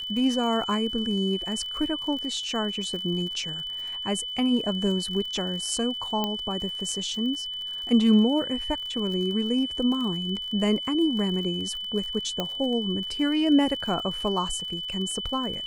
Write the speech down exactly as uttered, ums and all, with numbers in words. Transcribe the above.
These are, I believe, as critical discharges of nature as any of those which are so called by the physicians, and do more effectually relieve the mind than any remedies with which the whole materia medica of philosophy can supply it.